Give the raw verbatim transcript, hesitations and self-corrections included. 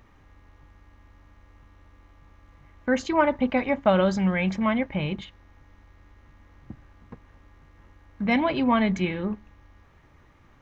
First, you want to pick out your photos and arrange them on your page. Then what you want to do